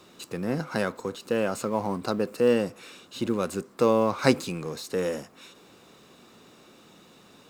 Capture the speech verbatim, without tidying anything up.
してね、早く起きて朝ごはん食べて、昼はずっとハイキングをして